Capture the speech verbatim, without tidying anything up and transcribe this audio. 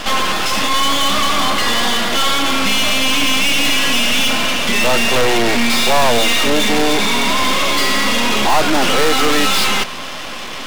Dakle, u plavom uglu Adnan Ređević